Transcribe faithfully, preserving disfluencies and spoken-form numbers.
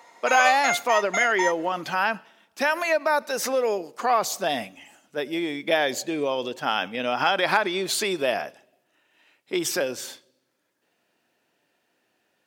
But I asked Father Mario one time, tell me about this little cross thing that you guys do all the time. You know, how do, how do you see that? He says,